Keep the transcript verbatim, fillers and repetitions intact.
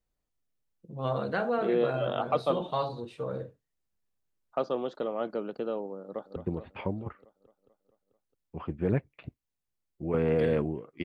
ما ده بقى إيه، بيبقى سوء حصل حظ شوية. حصل مشكلة معاك قبل كده ورحت رحت متحمر، واخد بالك، ويعني و... و-